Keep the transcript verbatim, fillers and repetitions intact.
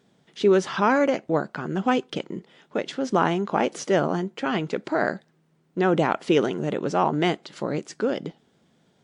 She was hard at work on the white kitten, which was lying quite still and trying to purr, no doubt feeling that it was all meant for its good.